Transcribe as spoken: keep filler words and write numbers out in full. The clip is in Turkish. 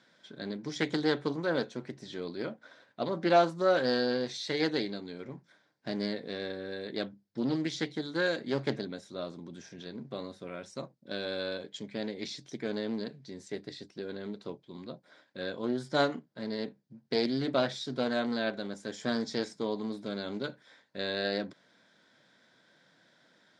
Hani, bu şekilde yapıldığında evet, çok itici oluyor ama biraz da, eee, şeye de inanıyorum, hani, eee, ya, bunun bir şekilde yok edilmesi lazım bu düşüncenin bana sorarsan. Eee, çünkü, hani, eşitlik önemli, cinsiyet eşitliği önemli toplumda. Eee, o yüzden, hani, belli başlı dönemlerde mesela şu an içerisinde olduğumuz dönemde, eee